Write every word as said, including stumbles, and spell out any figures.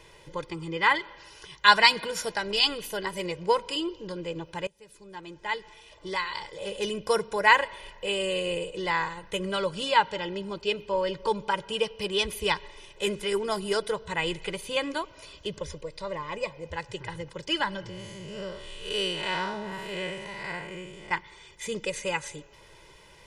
deporte en general. Habrá incluso también zonas de networking, donde nos parece fundamental la, el incorporar eh, la tecnología, pero al mismo tiempo el compartir experiencias entre unos y otros para ir creciendo. Y, por supuesto, habrá áreas de prácticas deportivas, ¿no? sin que sea así.